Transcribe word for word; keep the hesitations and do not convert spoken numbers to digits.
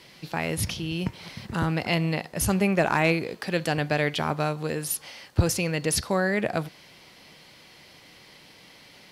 DeFi is key. Um, and something that I could have done a better job of was posting in the Discord of